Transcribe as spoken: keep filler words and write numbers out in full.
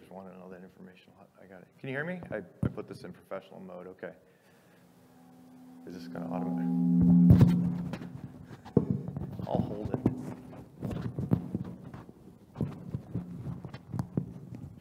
Just want to know that information. I got it. Can you hear me? I, I put this in professional mode. Okay. Is this going to automatically? I'll hold it.